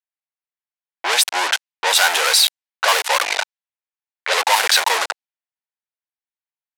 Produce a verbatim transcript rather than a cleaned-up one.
Westwood, Los Angeles, California. Kello kahdeksan kolmekymmentä.